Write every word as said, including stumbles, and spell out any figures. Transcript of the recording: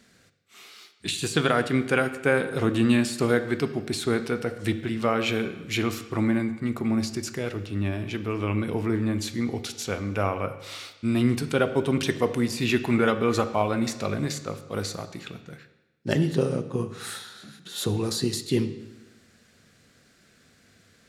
Ještě se vrátím teda k té rodině. Z toho, jak vy to popisujete, tak vyplývá, že žil v prominentní komunistické rodině, že byl velmi ovlivněn svým otcem dále. Není to teda potom překvapující, že Kundera byl zapálený stalinista v padesátých letech? Není to, jako souhlasí s tím.